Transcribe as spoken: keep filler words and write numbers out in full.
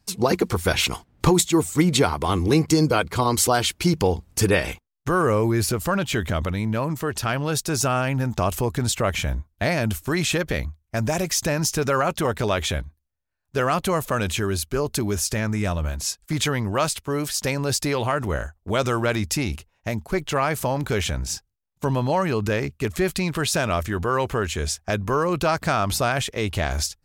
like a professional. Post your free job on linkedin dot com slash people today. Burrow is a furniture company known for timeless design and thoughtful construction, and free shipping, and that extends to their outdoor collection. Their outdoor furniture is built to withstand the elements, featuring rust-proof stainless steel hardware, weather-ready teak, and quick-dry foam cushions. For Memorial Day, get fifteen percent off your Burrow purchase at burrow dot com slash acast